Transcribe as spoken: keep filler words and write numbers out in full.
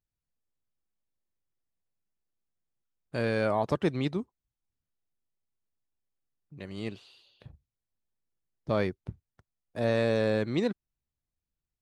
آه، اعتقد ميدو. جميل. طيب. آه مين